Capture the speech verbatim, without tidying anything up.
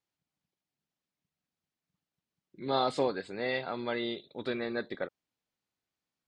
まあそうですね。あんまり大人になってから